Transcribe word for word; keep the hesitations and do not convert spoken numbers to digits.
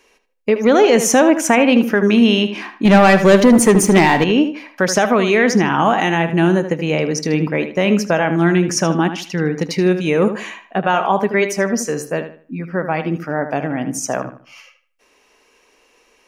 It really is so exciting for me. You know, I've lived in Cincinnati for several years now, and I've known that the V A was doing great things, but I'm learning so much through the two of you about all the great services that you're providing for our veterans. So